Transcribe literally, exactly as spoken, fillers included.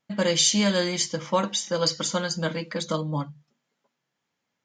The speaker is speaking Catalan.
Apareixia a la llista Forbes de les persones més riques del món.